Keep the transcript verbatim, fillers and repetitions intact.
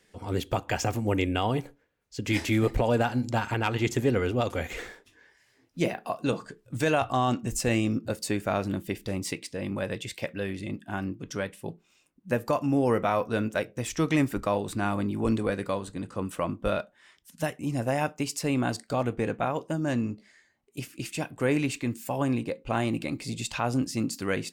Well, his Buggas haven't won in nine. So do, do you apply that that analogy to Villa as well, Greg? Yeah, look, Villa aren't the team of two thousand fifteen sixteen where they just kept losing and were dreadful. They've got more about them. They, they're struggling for goals now, and you wonder where the goals are going to come from. But that, you know, they have this team has got a bit about them, and if if Jack Grealish can finally get playing again, because he just hasn't since the restart.